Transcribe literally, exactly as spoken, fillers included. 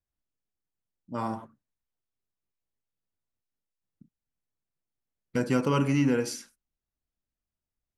اه، كانت يعتبر جديدة لسه.